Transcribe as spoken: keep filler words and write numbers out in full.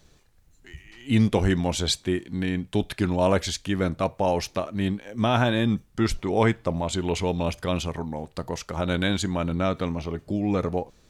intohimoisesti niin tutkinut Aleksis Kiven tapausta, niin mähän en pysty ohittamaan silloin suomalaista kansanrunoutta, koska hänen ensimmäinen näytelmänsä oli Kullervo,